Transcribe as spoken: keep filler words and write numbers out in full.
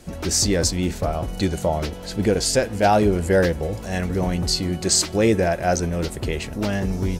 the C S V file, do the following. So we go to set value of variable, and we're going to display that as a notification. When we